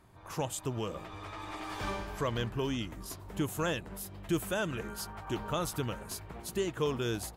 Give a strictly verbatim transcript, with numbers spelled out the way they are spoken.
across the world. From employees to friends to families to customers, stakeholders